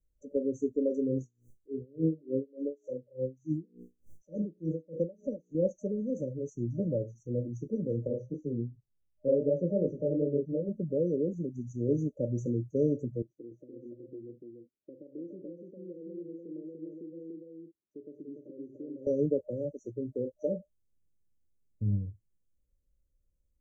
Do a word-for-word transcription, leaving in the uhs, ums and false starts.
para você ter mais ou menos um, uma noção para onde ir, sabe? Que vai ficar mais fácil. E eu acho que você vai resolver, assim, de verdade. Você vai super bem, então acho que assim. É igual você falou, você tá num momento não muito bom hoje, no dia de hoje, cabeça meio quente, um pouco de pressão, alguma coisa, coisa. Sua cabeça, então, você tá levando uma semana, você vai ainda, você tá conseguindo estabelecer, ainda tá, você tem tempo, sabe? Hum.